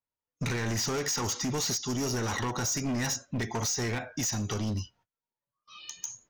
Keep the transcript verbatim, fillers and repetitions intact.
Realizó exhaustivos estudios de las rocas ígneas de Córcega y Santorini.